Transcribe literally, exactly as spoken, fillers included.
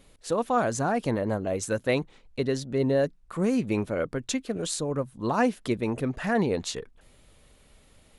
So far as I can analyze the thing, it has been a craving for a particular sort of life-giving companionship.